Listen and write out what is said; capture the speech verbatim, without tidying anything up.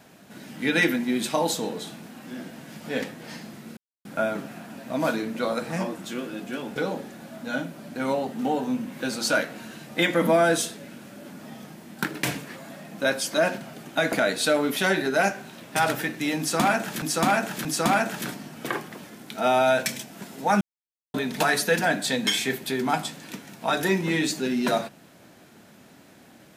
You can even use hole saws. Yeah. Yeah. Um, I might even try the hand. Oh, drill, drill. Drill. You know, they're all more than, as I say, improvise. That's that. Okay, so we've showed you that. How to fit the inside, inside, inside. Uh, one in place, they don't tend to shift too much. I then use the uh,